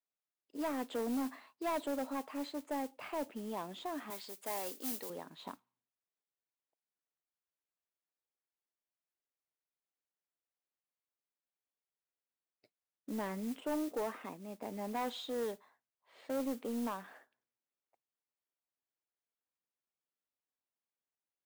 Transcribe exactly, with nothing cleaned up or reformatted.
亚洲呢？亚洲的话，它是在太平洋上还是在印度洋上？南中国海内带，难道是菲律宾吗？